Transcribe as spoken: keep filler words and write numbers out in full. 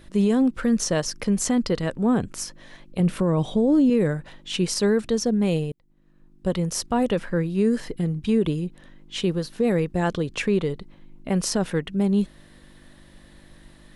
The young princess consented at once, and for a whole year she served as a maid. But in spite of her youth and beauty, she was very badly treated and suffered many